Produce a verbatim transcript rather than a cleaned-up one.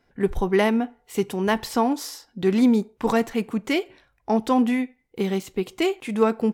Le problème, c'est ton absence de limite. Pour être écouté, entendu et respecté, tu dois comprendre